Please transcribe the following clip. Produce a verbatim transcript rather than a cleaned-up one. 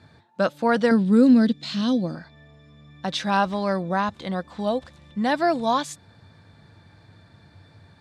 but for their rumored power. A traveler wrapped in her cloak never lost